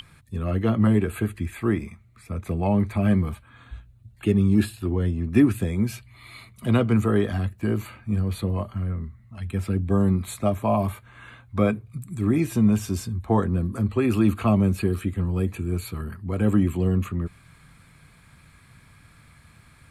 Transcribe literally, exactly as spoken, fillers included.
You know, I got married at fifty-three, so that's a long time of getting used to the way you do things. And I've been very active, you know, so I, I guess I burn stuff off. But the reason this is important, and, and please leave comments here if you can relate to this or whatever you've learned from your